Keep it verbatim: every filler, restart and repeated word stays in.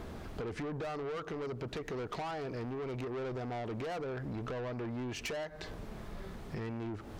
But if you're done working with a particular client and you want to get rid of them altogether, you go under use checked, and you